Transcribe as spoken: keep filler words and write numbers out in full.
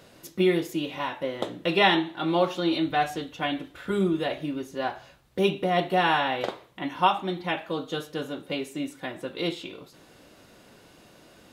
conspiracy happened. Again, emotionally invested, trying to prove that he was a big bad guy, and Hoffman Tactical just doesn't face these kinds of issues.